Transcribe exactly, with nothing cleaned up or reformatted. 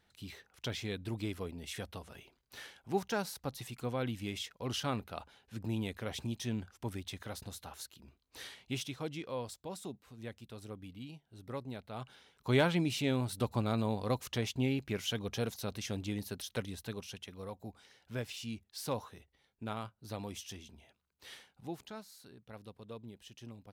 w czasie drugiej wojny światowej. Wówczas spacyfikowali wieś Olszanka w gminie Kraśniczyn w powiecie krasnostawskim. Jeśli chodzi o sposób, w jaki to zrobili, zbrodnia ta kojarzy mi się z dokonaną rok wcześniej, pierwszego czerwca tysiąc dziewięćset czterdziestego trzeciego roku we wsi Sochy na Zamojszczyźnie. Wówczas prawdopodobnie przyczyną